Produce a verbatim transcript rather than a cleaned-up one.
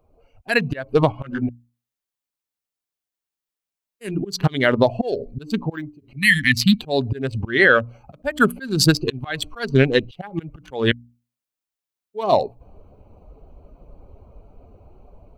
at a depth of one hundred and was coming out of the hole. This according to Kinnear, as he told Dennis Briere, a petrophysicist and vice president at Chapman Petroleum. twelve.